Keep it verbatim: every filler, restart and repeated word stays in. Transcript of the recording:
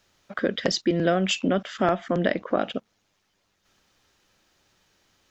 A rocket has been launched not far from the equator.